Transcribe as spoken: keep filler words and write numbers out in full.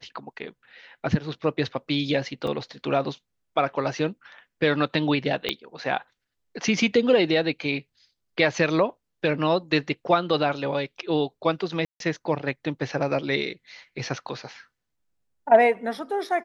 así como que hacer sus propias papillas y todos los triturados para colación, pero no tengo idea de ello. O sea, sí, sí tengo la idea de que, que hacerlo, pero no desde cuándo darle o, o cuántos meses es correcto empezar a darle esas cosas. A ver, nosotros